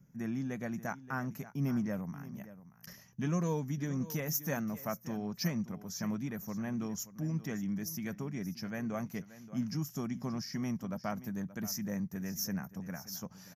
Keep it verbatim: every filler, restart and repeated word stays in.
dell'illegalità anche in Emilia-Romagna. Le loro videoinchieste hanno fatto centro, possiamo dire, fornendo spunti agli investigatori e ricevendo anche il giusto riconoscimento da parte del Presidente del Senato Grasso.